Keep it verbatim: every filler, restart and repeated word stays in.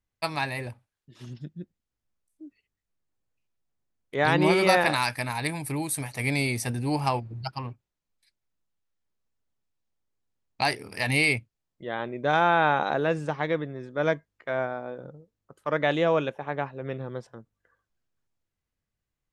مع العيله. المهم يعني بقى كان ع- كان عليهم فلوس ومحتاجين يسددوها ودخلوا. أيوة، يعني ايه؟ يعني ده ألذ حاجة بالنسبة لك آه، اتفرج عليها، ولا في حاجة احلى منها مثلا؟